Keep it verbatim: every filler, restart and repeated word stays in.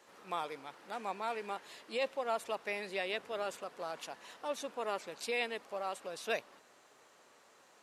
malima. Nama malima je porasla penzija, je porasla plaća, ali su porasle cijene, poraslo je sve.